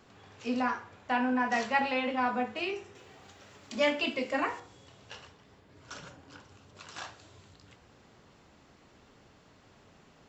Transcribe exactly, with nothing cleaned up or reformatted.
ఇలా తను నా దగ్గర లేడు కాబట్టి జర్కిట్ కదా